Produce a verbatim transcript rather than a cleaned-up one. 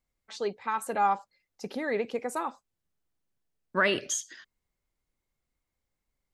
actually pass it off to Kiri to kick us off. Right.